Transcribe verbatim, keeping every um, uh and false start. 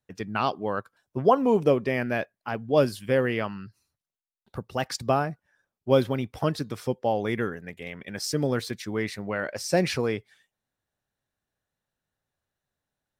It did not work. The one move, though, Dan, that I was very um perplexed by was when he punted the football later in the game in a similar situation where essentially